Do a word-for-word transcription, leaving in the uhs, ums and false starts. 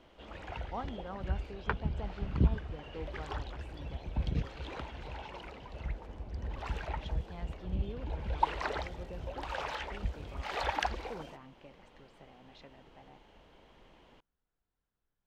Annyira, hogy azt érzi, percenként egyet dobbannak a szíved. Sajtnyánszkinél jól tudtam, hogy az összes részében a hozzánk keresztül szerelmesedett bele.